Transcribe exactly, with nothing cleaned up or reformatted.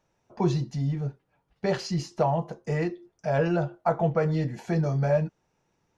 positive persistante est, elle, accompagnée du phénomène